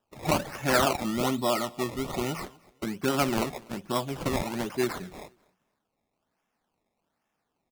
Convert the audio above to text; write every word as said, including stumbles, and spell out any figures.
Held a non-board of positions in government and professional organizations.